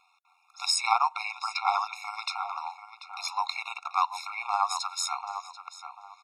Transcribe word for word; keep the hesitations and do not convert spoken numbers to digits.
The Seattle Bay Bridge Island Ferry Terminal is located about three miles to the south.